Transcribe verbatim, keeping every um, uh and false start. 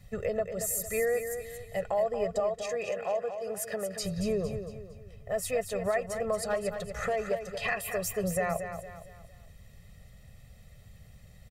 You end up with spirits and all the adultery and all the things come into you. And that's why you have to write to the Most High, you have to pray, you have to cast those things out.